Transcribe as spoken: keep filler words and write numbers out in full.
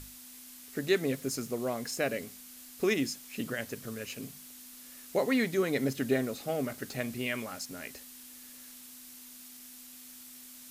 Forgive me if this is the wrong setting. Please, she granted permission. What were you doing at Mister Daniels' home after ten p m last night?